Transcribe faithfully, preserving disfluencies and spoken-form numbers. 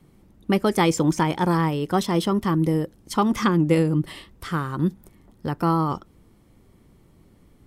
ไม่เข้าใจสงสัยอะไรก็ใช้ช่องทางเดิมช่องทางเดิมถามแล้วก็